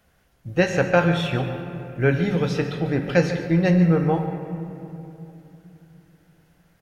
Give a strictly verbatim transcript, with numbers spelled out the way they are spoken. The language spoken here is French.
Dès sa parution, le livre s'est trouvé presque unanimement